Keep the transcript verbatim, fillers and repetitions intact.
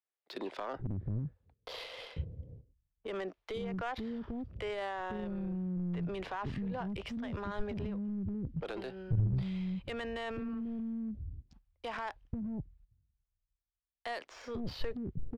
til din far? Jamen, det er godt. Det er, øhm, det, min far fylder ekstremt meget i mit liv. Hvordan det? Mm, jamen, øhm, jeg har altid søgt